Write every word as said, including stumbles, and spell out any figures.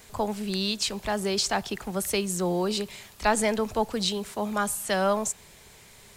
convite, um prazer estar aqui com vocês hoje, trazendo um pouco de informação.